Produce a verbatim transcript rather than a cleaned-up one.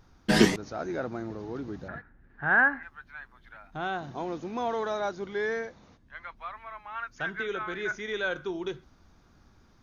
சாதிகார பையன் கூட ஓடி போயிட்டா. அவங்கள சும்மா விட கூடாதா சொல்லி எங்க பரம்பரமான சன் டிவில பெரிய சீரியலா எடுத்து விடு.